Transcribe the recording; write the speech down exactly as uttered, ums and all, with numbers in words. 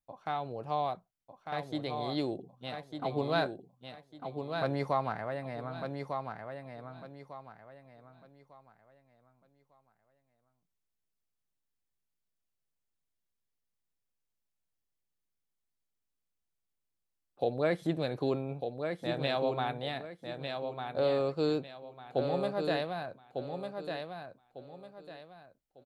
ขอข้าวหมูทอดถ้าคิดอย่างนี้อยู่เนี่ยเอาคุณว่าเนี่ยเอาคุณว่ามันมีความหมายว่ายังไงบ้างมันมีความหมายว่ายังไงบ้างมันมีความหมายว่ายังไงบ้างมันมีความหมายว่ายังไงบ้างมันมีความหมายว่ายังไงบ้างผมก็คิดเหมือนคุณผมก็คิดแนวประมาณเนี้ยแนวแนวประมาณเออคือผมก็ไม่เข้าใจว่าผมก็ไม่เข้าใจว่าผมก็ไม่เข้าใจว่าผม